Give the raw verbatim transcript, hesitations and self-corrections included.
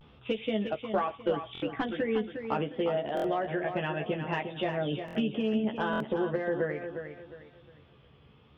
across those three countries, obviously a, a larger economic impact generally speaking. Um, so we're very, very